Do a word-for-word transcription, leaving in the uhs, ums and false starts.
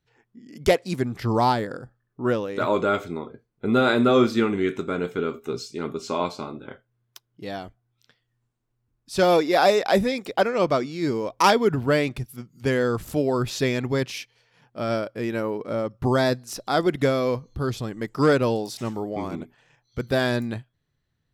get even drier, really. Oh, definitely. And the, and those, you don't even get the benefit of this, you know, the sauce on there. Yeah. So, yeah, I, I think, I don't know about you, I would rank th- their four sandwich, uh, you know, uh, breads. I would go, personally, McGriddles, number one. Mm-hmm. But then